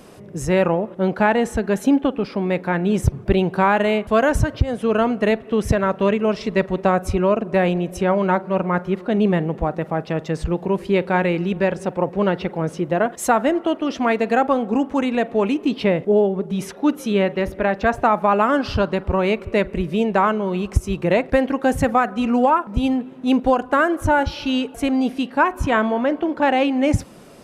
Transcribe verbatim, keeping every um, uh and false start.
zero, în care să găsim totuși un mecanism prin care, fără să cenzurăm dreptul senatorilor și deputaților de a iniția un act normativ, că nimeni nu poate face acest lucru, fiecare e liber să propună ce consideră, să avem totuși mai degrabă în grupurile politice o discuție despre această avalanșă de proiecte privind anul X Y, pentru că se va dilua din importanța și semnificația în momentul în care ai nes